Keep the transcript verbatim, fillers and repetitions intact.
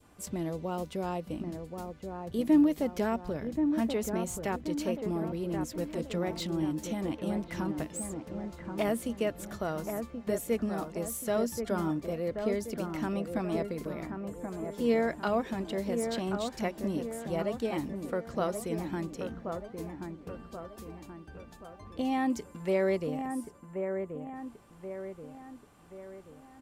manner while driving. Even with a Doppler, hunters may stop to take more readings with the directional antenna and compass. As he gets close, the signal is so strong that it appears to be coming from everywhere. Here, our hunter has changed techniques yet again for close-in hunting. And there it is.